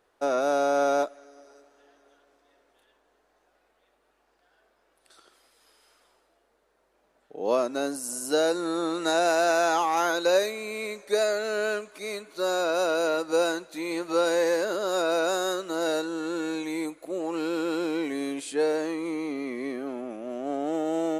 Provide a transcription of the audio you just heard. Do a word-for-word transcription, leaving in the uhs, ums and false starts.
ونزلنا عليك الكتاب تبيانا لكل شيء